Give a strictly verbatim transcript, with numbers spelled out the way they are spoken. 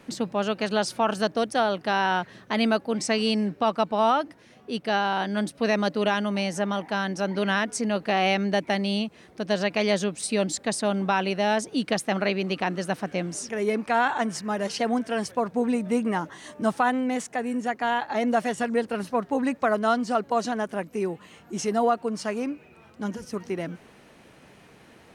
Suposo que és l'esforç de tots el que anem aconseguint a poc a poc i que no ens podem aturar només amb el que ens han donat, sinó que hem de tenir totes aquelles opcions que són vàlides i que estem reivindicant des de fa temps. Creiem que ens mereixem un transport públic digne. No fan més que dins que hem de fer servir el transport públic, però no ens el posen atractiu. I si no ho aconseguim, no ens en sortirem.